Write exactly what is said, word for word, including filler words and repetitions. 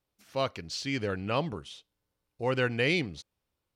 fucking see their numbers or their names.